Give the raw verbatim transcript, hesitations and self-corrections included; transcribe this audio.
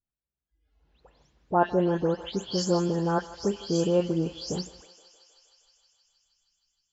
Папины дочки, сезон двенадцатый, серия двести.